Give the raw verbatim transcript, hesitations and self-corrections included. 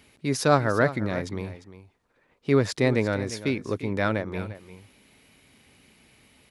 You saw her recognize me. He was standing on his feet looking down at me.